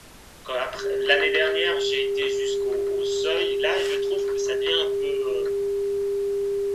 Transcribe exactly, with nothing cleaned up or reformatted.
L'année dernière, j'ai été jusqu'au seuil. Là, je trouve que ça devient un peu... Euh,